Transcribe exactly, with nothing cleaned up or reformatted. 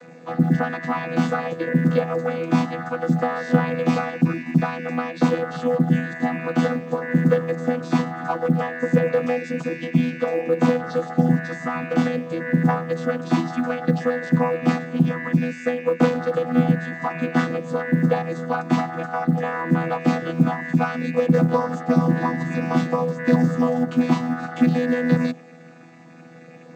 I'm trying to climb inside you, get away, aiming for the stars, riding by you. Dynamite ship, short fuse, temperature, for the attention. I would like to send a message to your ego, pretentious, cool, just unlimited. On the trenches, you ain't the trench coat, mafia, and this ain't revenge of the needs. You fucking amateur, that is fucked up, and fuck down, man, I've had enough. Finally, where the bones go, hoes in my bones, still smoking, killing enemy.